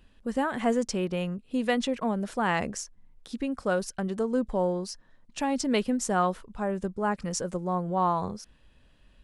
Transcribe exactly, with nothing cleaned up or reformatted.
Without hesitating, he ventured on the flags, keeping close under the loopholes, trying to make himself part of the blackness of the long walls.